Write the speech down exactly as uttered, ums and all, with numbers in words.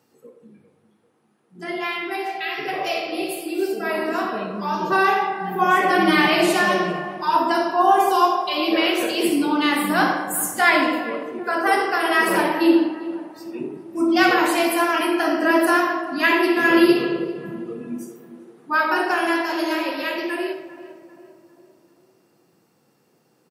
The language and the techniques used by the author for the narration of the course of elements is known as the style. कथन करण्यासाठी कुठल्या भाषेचा आणि तंत्राचा या ठिकाणी वापर करण्यात आलेला आहे. या ठिकाणी